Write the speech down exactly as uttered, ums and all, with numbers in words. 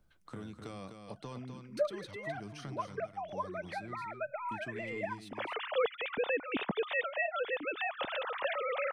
그러니까, 그러니까 어떤 특정 작품을 연출한다라고 하는 것은 일종의